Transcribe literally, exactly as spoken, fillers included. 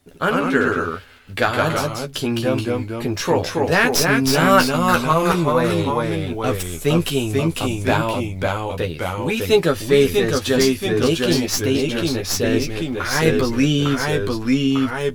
under God's, God's kingdom, kingdom control. control. That's, That's not, not a common way, way, way of thinking, of thinking about, about faith. About we faith. think of faith as just making a statement that says, I believe, I believe,